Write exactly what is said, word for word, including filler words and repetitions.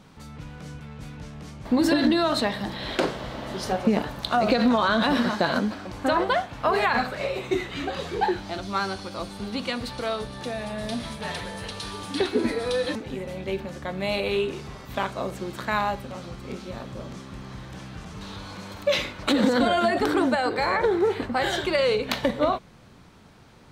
Moeten we het nu al zeggen? Je staat er ja. Oh. Ik heb hem al aangestaan. Tanden? Oh ja. En op maandag wordt altijd het weekend besproken. Iedereen leeft met elkaar mee. Vraagt altijd hoe het gaat. En als het is, ja dan... Het is gewoon een leuke groep bij elkaar. Hartstikke leuk.